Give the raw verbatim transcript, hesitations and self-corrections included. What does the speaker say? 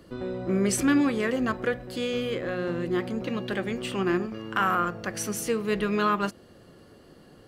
My jsme mu jeli naproti e, nějakým tím motorovým člunem a tak jsem si uvědomila vlastně,